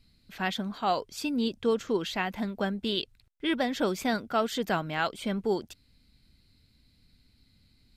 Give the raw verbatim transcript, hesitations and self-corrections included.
发生后，悉尼多处沙滩关闭。日本首相高市早苗宣布